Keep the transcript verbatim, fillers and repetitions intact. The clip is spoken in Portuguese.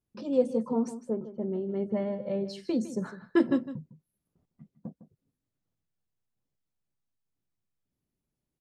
Queria ser constante também, mas é é difícil.